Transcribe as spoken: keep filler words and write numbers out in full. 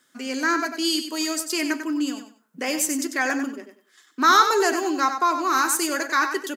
அது எல்லாம் பத்தி இப்போ யோசிச்சு என்ன புண்ணியம்? தயவு செஞ்சு கிளம்புங்க. மாமல்லரும் உங்க அப்பாவும் ஆசையோட காத்துட்டு